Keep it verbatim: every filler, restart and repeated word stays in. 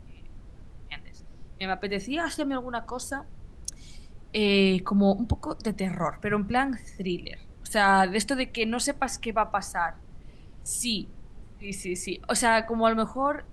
¿entiendes? Me apetecía hacerme alguna cosa eh, como un poco de terror, pero en plan thriller. O sea, de esto de que no sepas qué va a pasar. Sí, sí, sí, sí. O sea, como a lo mejor